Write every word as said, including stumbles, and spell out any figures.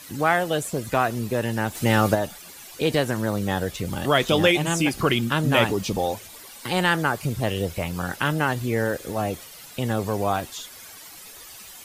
wireless has gotten good enough now that it doesn't really matter too much. Right, the latency is pretty I'm negligible. Not, and I'm not a competitive gamer. I'm not here, like, in Overwatch